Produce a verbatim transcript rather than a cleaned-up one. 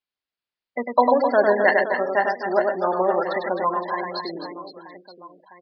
It's almost sudden that the process toward normal will take a long time to